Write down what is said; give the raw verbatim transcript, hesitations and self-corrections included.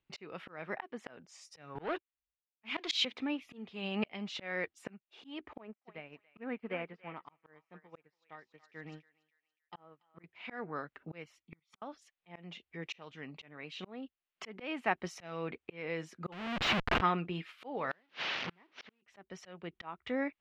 to a forever episode. So I had to shift my thinking and share some key points today. Really today I just want to offer a simple way to start this journey of repair work with yourselves and your children generationally. Today's episode is going to come before next week's episode with Doctor